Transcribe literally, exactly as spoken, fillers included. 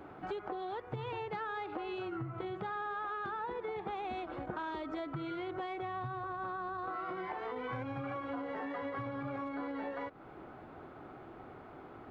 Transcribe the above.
मुझको तेरा है इंतजार है, आजा दिलबरा।